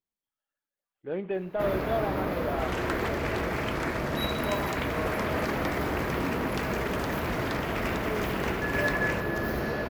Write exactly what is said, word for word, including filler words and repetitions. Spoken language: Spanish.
Lo he intentado de todas las maneras.